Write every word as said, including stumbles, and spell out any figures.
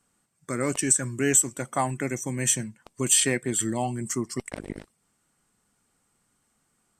Barocci's embrace of the Counter-Reformation would shape his long and fruitful career.